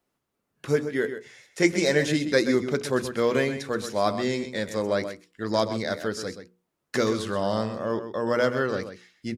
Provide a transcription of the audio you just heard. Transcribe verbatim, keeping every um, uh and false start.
put your take the energy that you would put towards building, towards lobbying, and if the like your lobbying efforts like goes wrong or or whatever, like you